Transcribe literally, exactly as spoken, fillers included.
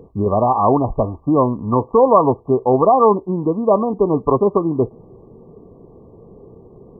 llevará a una sanción no solo a los que obraron indebidamente en el proceso de investigación,